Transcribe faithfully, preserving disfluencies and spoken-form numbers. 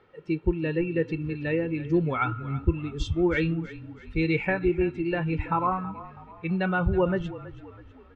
كل ليلة من ليالي الجمعة من كل أسبوع في رحاب بيت الله الحرام إنما هو مجد